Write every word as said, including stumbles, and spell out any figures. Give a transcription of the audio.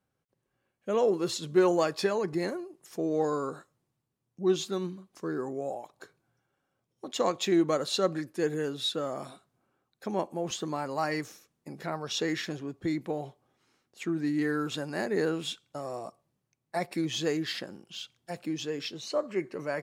Hello, this is Bill Lytell again for Wisdom for Your Walk. I'll talk to you about a subject that has uh, come up most of my life in conversations with people through the years, and that is uh, accusations. Accusations. The subject of